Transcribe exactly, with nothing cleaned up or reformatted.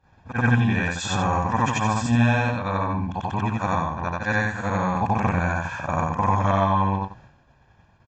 První věc, proč vlastně po tolika letech poprvé prohrál